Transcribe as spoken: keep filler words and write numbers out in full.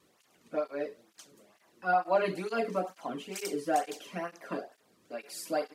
But wait. Uh, what I do like about the Punch eight is that it can't cut, like, slightly